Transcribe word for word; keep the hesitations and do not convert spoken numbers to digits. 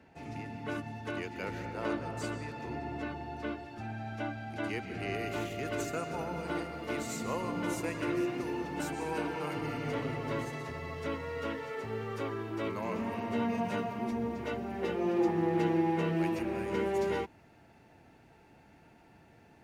Где каштаны цветут, где плещется море, и солнце не ждут, словно милость. Но именно тут, понимаете,